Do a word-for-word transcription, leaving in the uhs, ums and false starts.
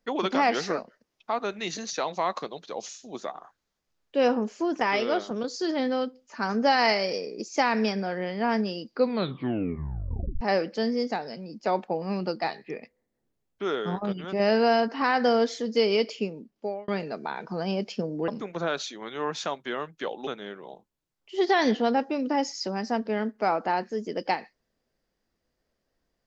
给我的感觉是他的内心想法可能比较复杂。对，很复杂，一个什么事情都藏在下面的人，让你根本就还有真心想跟你交朋友的感觉。对，然后你觉得他的世界也挺 boring 的吧？可能也挺无聊。并不太喜欢就是向别人表露的那种。就是像你说，他并不太喜欢向别人表达自己的感